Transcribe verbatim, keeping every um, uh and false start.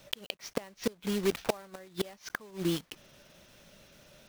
extensively with former YES colleague